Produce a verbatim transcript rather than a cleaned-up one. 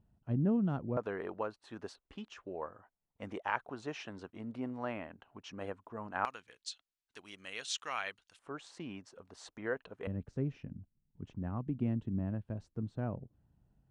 I know not whether it was to this peach war and the acquisitions of Indian land which may have grown out of it, that we may ascribe the first seeds of the spirit of annexation which now began to manifest themselves.